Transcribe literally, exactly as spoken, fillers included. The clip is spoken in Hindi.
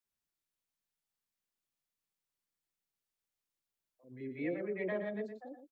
बीबीए में भी डेटा एनालिसिस है।